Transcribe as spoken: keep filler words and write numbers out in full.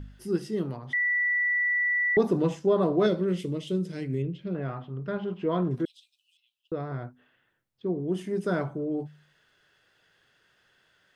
自信嘛。我怎么说呢？我也不是什么身材匀称呀什么，但是只要你对热爱，就无需在乎